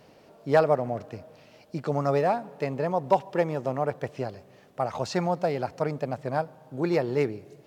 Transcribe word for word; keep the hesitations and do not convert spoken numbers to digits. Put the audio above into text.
y Álvaro Morte. Y como novedad tendremos dos premios de honor especiales para José Mota y el actor internacional William Levy.